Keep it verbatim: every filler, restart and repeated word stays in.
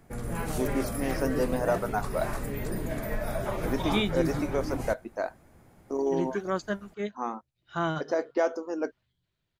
जिसमें संजय मेहरा बना हुआ है, ऋतिक ऋतिक रोशन का पिता। तो ऋतिक रोशन के हाँ हाँ। अच्छा, क्या तुम्हें लग